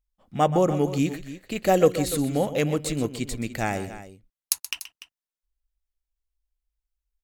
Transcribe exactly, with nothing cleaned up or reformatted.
Mabor mogik kikalo Kisumo emoting'o kit Mikayi.